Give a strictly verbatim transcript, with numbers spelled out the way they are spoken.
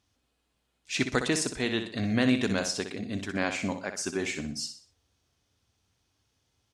She participated in many domestic and international exhibitions.